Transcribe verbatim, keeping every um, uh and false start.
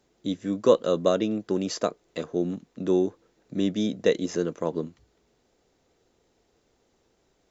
if you got A budding Tony Stark at home though maybe that isn't A problem